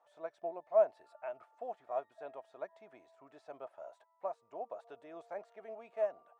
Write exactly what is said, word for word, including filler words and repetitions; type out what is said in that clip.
select small appliances, and forty-five percent off select T Vs through December first. Plus doorbuster deals Thanksgiving weekend.